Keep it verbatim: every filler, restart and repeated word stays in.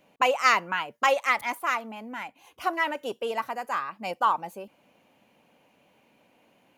ไปอ่านใหม่ไปอ่าน assignment ใหม่ทำงานมากี่ปีแล้วคะจ๊ะจ๋าไหนตอบมาสิ